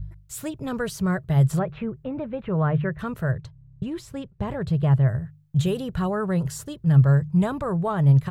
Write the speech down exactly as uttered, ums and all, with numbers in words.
Sleep Number smart beds let you individualize your comfort. You sleep better together. J D Power ranks Sleep Number number one in